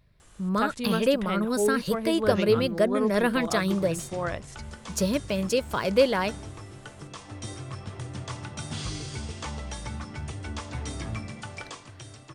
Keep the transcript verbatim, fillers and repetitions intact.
मां अहिड़े माण्हूअ सां हिक ई कमरे में गॾु न रहणु चाहींदसि, जंहिं पंहिंजे फ़ाइदे लाइ